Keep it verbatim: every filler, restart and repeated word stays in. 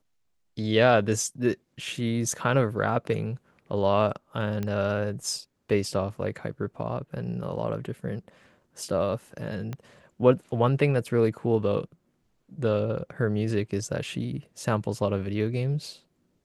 Yeah, this th she's kind of rapping a lot, and uh it's based off like hyperpop and a lot of different stuff. And what one thing that's really cool about the her music is that she samples a lot of video games.